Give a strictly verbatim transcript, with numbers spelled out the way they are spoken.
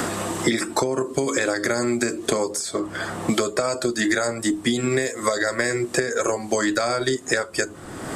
Il corpo era grande e tozzo, dotato di grandi pinne vagamente romboidali e appiattite.